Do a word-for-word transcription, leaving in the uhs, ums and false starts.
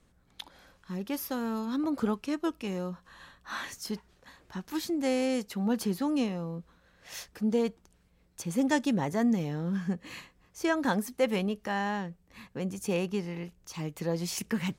알겠어요. 한번 그렇게 해볼게요. 아, 저 바쁘신데 정말 죄송해요. 근데 제 생각이 맞았네요. 수영 강습 때 뵈니까 왠지 제 얘기를 잘 들어주실 것 같아요.